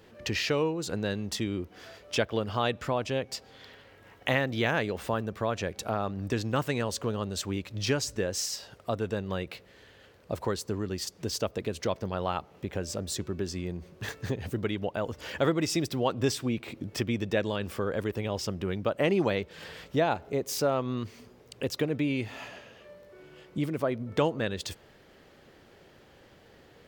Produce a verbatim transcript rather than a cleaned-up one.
to shows and then to Jekyll and Hyde project. And yeah, you'll find the project. Um, there's nothing else going on this week, just this, other than like, of course, the really the stuff that gets dropped in my lap because I'm super busy and everybody everybody seems to want this week to be the deadline for everything else I'm doing. But anyway, yeah, it's um, it's going to be, even if I don't manage to